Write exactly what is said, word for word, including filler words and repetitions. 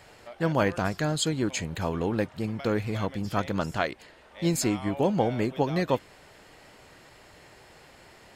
因為大家需要全球努力應對氣候變化嘅問題。現時如果冇美國呢一個